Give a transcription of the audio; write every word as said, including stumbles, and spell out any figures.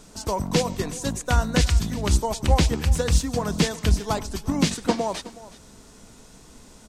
Start gawking, sits down next to you and starts talking. Says she wanna dance cause she likes the groove, so come on.